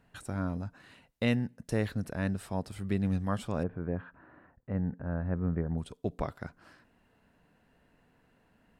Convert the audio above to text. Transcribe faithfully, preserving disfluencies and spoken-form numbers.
te halen. En tegen het einde valt de verbinding met Marcel even weg en uh, hebben we hem weer moeten oppakken.